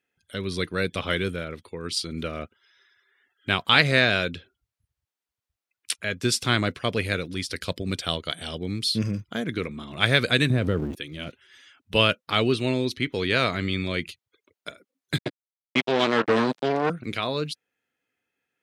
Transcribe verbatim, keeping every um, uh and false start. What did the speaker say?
I was like right at the height of that, of course. And uh, now I had, at this time, I probably had at least a couple Metallica albums. Mm-hmm. I had a good amount. I have, I didn't have everything yet, but I was one of those people. Yeah. I mean, like people on our dorm floor in college,